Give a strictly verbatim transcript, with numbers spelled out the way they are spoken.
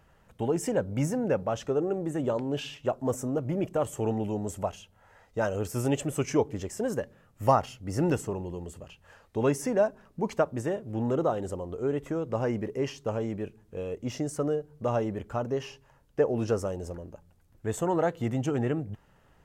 Dolayısıyla bizim de başkalarının bize yanlış yapmasında bir miktar sorumluluğumuz var. Yani hırsızın hiç mi suçu yok diyeceksiniz de var. Bizim de sorumluluğumuz var. Dolayısıyla bu kitap bize bunları da aynı zamanda öğretiyor. Daha iyi bir eş, daha iyi bir e, iş insanı, daha iyi bir kardeş de olacağız aynı zamanda. Ve son olarak yedinci önerim,